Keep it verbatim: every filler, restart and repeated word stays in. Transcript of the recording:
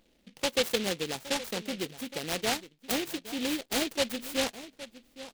Professionnels de la force santé du Petit Canada, intitulé Introduction